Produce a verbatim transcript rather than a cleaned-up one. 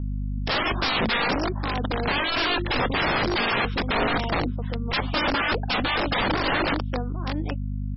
for promotion some